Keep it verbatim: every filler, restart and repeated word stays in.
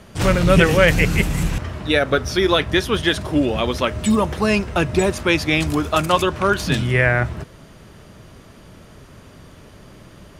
went another way. Yeah, but see, like, this was just cool. I was like, dude, I'm playing a Dead Space game with another person. Yeah.